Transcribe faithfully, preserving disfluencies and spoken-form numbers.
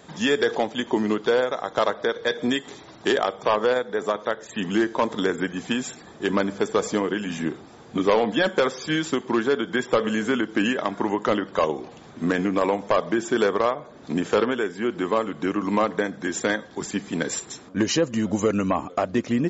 qu'il y ait des conflits communautaires à caractère ethnique et à travers des attaques ciblées contre les édifices et manifestations religieuses. Nous avons bien perçu ce projet de déstabiliser le pays en provoquant le chaos. Mais nous n'allons pas baisser les bras ni fermer les yeux devant le déroulement d'un dessein aussi funeste. Le chef du gouvernement a décliné